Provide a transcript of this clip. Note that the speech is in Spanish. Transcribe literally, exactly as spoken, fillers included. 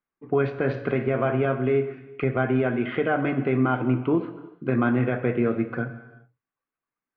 Compuesta estrella variable que varía ligeramente en magnitud de manera periódica.